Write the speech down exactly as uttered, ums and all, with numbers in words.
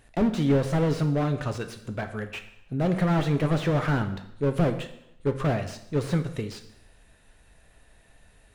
Empty your cellars and wine closets of the beverage, and then come out and give us your hand, your vote, your prayers, your sympathies.